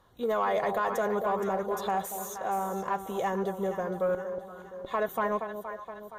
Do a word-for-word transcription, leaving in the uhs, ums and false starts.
You know, I, I got done with all the medical tests um, at the end of November, had a final